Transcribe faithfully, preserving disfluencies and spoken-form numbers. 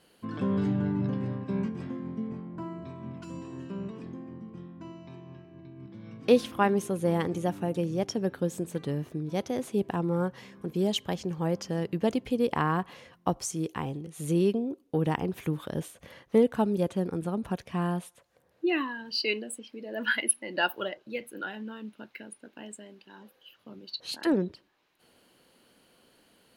Ich freue mich so sehr, in dieser Folge Jette begrüßen zu dürfen. Jette ist Hebamme und wir sprechen heute über die P D A, ob sie ein Segen oder ein Fluch ist. Willkommen, Jette, in unserem Podcast. Ja, schön, dass ich wieder dabei sein darf oder jetzt in eurem neuen Podcast dabei sein darf. Ich freue mich total. Stimmt.